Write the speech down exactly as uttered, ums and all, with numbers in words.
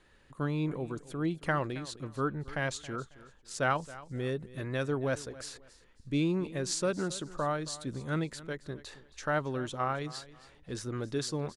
green over three counties of verdant pasture, South, Mid, and Nether Wessex, being as sudden a surprise to the unexpectant traveler's eyes as the medicinal